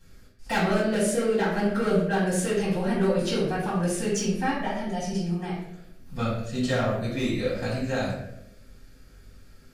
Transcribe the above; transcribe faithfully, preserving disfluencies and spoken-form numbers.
Cảm ơn luật sư Đặng Văn Cường, đoàn luật sư thành phố Hà Nội, trưởng văn phòng luật sư chính pháp đã tham gia chương trình hôm nay. Vâng, xin chào quý vị khán thính giả.